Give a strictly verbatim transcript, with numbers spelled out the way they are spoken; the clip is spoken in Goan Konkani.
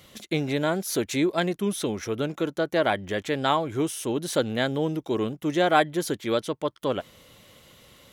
सर्च इंजिनांत सचीव आनी तूं संशोधन करता त्या राज्याचें नांव ह्यो सोद संज्ञा नोंद करून तुज्या राज्य सचिवाचो पत्तो लाय.